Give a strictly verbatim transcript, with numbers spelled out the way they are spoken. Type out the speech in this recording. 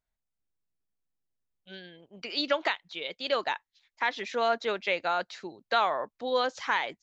嗯，一种感觉。第六感，它是说就这个土豆、菠菜、